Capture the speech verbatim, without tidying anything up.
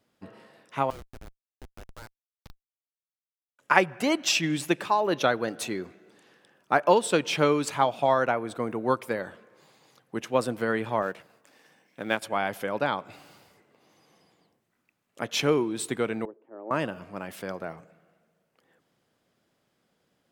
how I did choose the college I went to. I also chose how hard I was going to work there, which wasn't very hard, and that's why I failed out. I chose to go to North Carolina when I failed out.